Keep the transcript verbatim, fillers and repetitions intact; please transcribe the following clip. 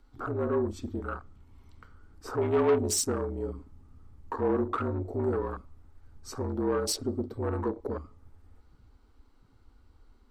평화로우시리라. 성령을 믿사오며 거룩한 공회와 성도와 서로 교통하는 것과